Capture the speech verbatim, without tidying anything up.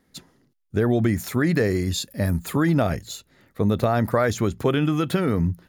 There will be three days and three nights from the time Christ was put into the tomb